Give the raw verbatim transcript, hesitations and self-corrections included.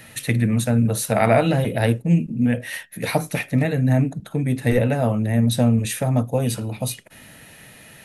مش تكذب مثلا، بس على الأقل هي... هيكون م- في- حاطط احتمال إنها ممكن تكون بيتهيأ لها، أو إن هي مثلا مش فاهمة كويس اللي حصل.